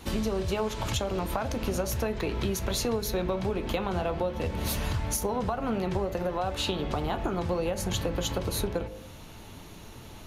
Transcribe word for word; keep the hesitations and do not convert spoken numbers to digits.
Видела девушку в черном фартуке за стойкой и спросила у своей бабули, кем она работает. Слово бармен мне было тогда вообще непонятно, но было ясно, что это что-то супер